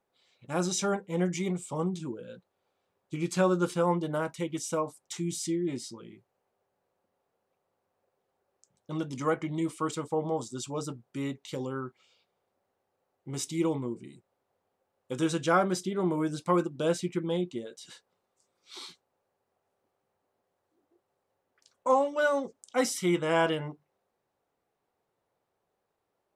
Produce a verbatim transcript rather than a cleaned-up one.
It has a certain energy and fun to it. Did you tell that the film did not take itself too seriously? And that the director knew first and foremost this was a big killer Mosquito movie. If there's a giant Mosquito movie, this is probably the best you could make it. Oh, well, I say that, and